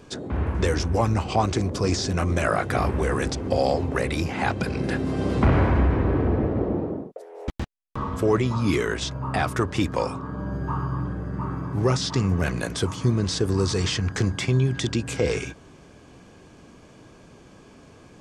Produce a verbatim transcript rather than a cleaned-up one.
There's one haunting place in America where it's already happened. Forty years after People, rusting remnants of human civilization continue to decay